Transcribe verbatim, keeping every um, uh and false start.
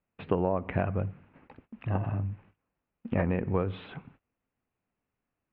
the log cabin. Um, and it was